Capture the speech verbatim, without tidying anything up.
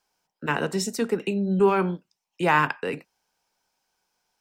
Nou, dat is natuurlijk een enorm... Ja, ik,